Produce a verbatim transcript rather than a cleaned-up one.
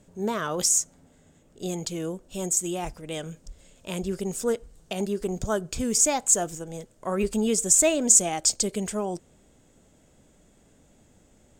mouse into, hence the acronym, and you can flip and you can plug two sets of them in, or you can use the same set to control